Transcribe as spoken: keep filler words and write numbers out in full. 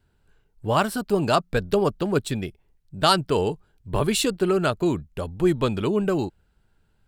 వారసత్వంగా పెద్ద మొత్తం వచ్చింది, దాంతో భవిష్యత్తులో నాకు డబ్బు ఇబ్బందులు ఉండవు.